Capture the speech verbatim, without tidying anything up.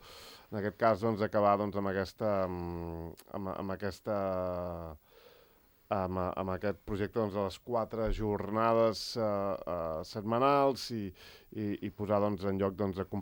en aquest cas, doncs, acabar doncs, amb, aquesta, amb, amb, aquesta, amb, amb aquest projecte doncs, de les quatre jornades uh, uh, setmanals i, i, i posar doncs, en lloc doncs,